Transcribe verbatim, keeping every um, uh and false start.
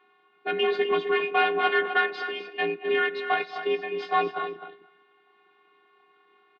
The music was written by Leonard Bernstein and lyrics by Stephen Sondheim.